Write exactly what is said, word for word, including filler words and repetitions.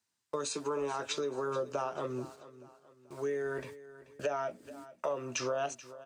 or Sabrina actually wear that um weird that um dress